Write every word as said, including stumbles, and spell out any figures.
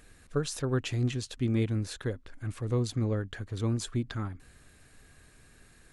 First, there were changes to be made in the script, and for those Millard took his own sweet time.